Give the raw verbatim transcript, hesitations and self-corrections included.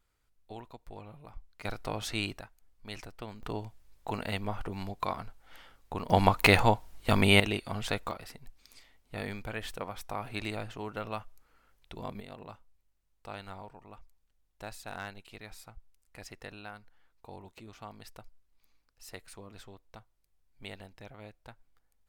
Ulkopuolella kertoo siitä, miltä tuntuu, kun ei mahdu mukaan, kun oma keho ja mieli on sekaisin, ja ympäristö vastaa hiljaisuudella, tuomiolla tai naurulla. Tässä äänikirjassa käsitellään koulukiusaamista, seksuaalisuutta, mielenterveyttä,